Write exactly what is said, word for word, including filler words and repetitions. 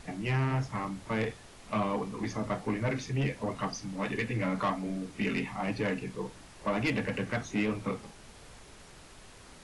ikannya sampai uh, untuk wisata kuliner di sini lengkap semua, jadi tinggal kamu pilih aja gitu. Apalagi dekat-dekat sih untuk